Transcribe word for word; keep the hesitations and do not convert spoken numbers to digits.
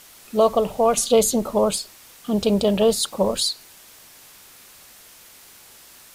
Local horse racing course, Huntingdon Racecourse.